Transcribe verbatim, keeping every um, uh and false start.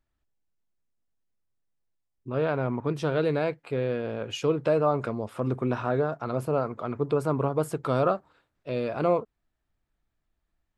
والله انا لما كنت شغال هناك آه، الشغل بتاعي طبعا كان موفر لي كل حاجه. انا مثلا انا كنت مثلا بروح بس القاهره. آه، انا